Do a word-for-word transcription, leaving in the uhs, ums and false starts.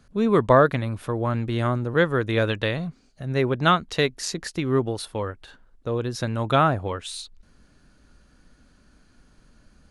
We were bargaining for one beyond the river the other day, and they would not take sixty rubles for it, though it is a Nogai horse.